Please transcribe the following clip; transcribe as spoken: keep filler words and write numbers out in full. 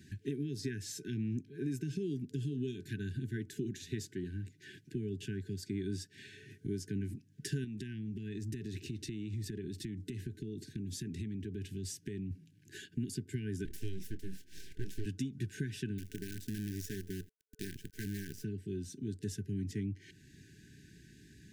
It was, yes. Um, the whole the whole work had a, a very tortured history. Poor old Tchaikovsky. It was it was kind of turned down by his dedicatee, who said it was too difficult, kind of sent him into a bit of a spin. I'm not surprised that he sort of went through a deep depression after that, and then he said that the actual premiere itself was was disappointing.